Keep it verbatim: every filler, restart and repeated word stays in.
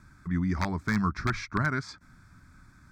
W W E Hall of Famer Trish Stratus,